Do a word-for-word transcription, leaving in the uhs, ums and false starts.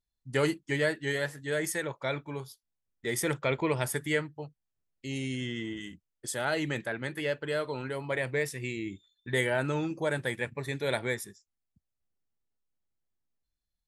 Yo, yo ya, yo ya, yo ya hice los cálculos, ya hice los cálculos hace tiempo y, o sea, y mentalmente ya he peleado con un león varias veces y le gano un cuarenta y tres por ciento de las veces.